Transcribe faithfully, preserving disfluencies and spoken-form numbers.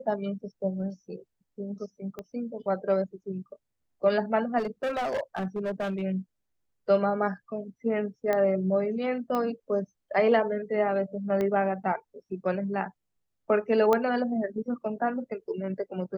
está bien que estemos así. cinco, cinco, cinco, cuatro veces cinco. Con las manos al estómago, así uno también toma más conciencia del movimiento y pues ahí la mente a veces no divaga tanto. Si pones la... Porque lo bueno de los ejercicios contando es que tu mente, como tú